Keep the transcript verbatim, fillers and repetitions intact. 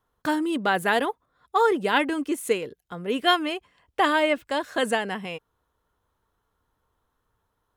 مقامی بازاروں اور یارڈوں کی سیل امریکہ میں تحائف کا خزانہ ہیں۔